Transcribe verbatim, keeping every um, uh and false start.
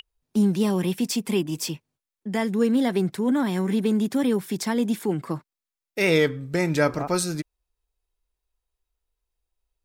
In via Orefici tredici. Dal duemilaventuno è un rivenditore ufficiale di Funko. E Benja, a proposito di